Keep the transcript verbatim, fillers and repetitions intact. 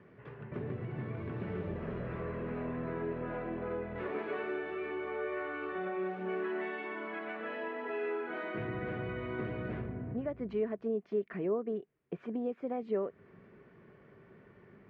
にがつじゅうはちにち火曜日、エスビーエス ラジオ